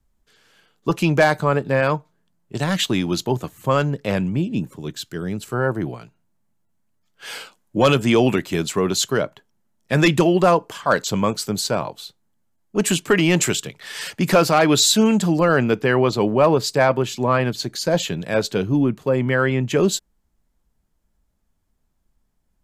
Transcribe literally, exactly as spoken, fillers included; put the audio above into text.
Looking back on it now, it actually was both a fun and meaningful experience for everyone. One of the older kids wrote a script, and they doled out parts amongst themselves, which was pretty interesting, because I was soon to learn that there was a well-established line of succession as to who would play Mary and Joseph.